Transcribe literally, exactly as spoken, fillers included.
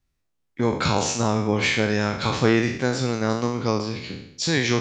Yok kalsın abi boş ver ya. Kafayı yedikten sonra ne anlamı kalacak? Sen